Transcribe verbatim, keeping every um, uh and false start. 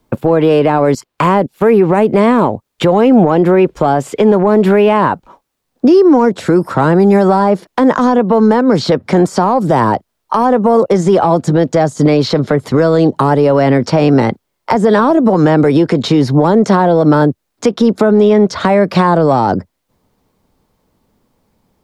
forty-eight hours ad-free right now. Join Wondery Plus in the Wondery app. Need more true crime in your life? An Audible membership can solve that. Audible is the ultimate destination for thrilling audio entertainment. As an Audible member, you can choose one title a month to keep from the entire catalog.